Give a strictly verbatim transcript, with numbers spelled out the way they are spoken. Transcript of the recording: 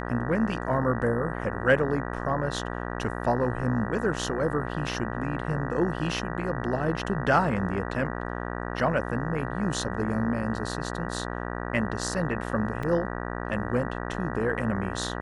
And when the armor-bearer had readily promised to follow him whithersoever he should lead him, though he should be obliged to die in the attempt, Jonathan made use of the young man's assistance, and descended from the hill, and went to their enemies.